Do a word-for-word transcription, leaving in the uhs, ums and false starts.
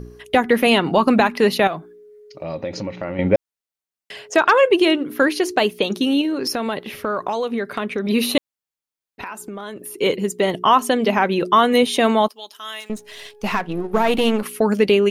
Doctor Pham, welcome back to the show. Uh, thanks so much for having me back. So I want to begin first just by thanking you so much for all of your contributions. Past months. It has been awesome to have you on this show multiple times, to have you writing for the Daily